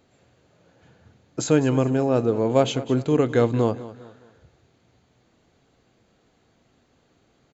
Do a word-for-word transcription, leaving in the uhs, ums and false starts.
Соня Мармеладова, ваша культура говно.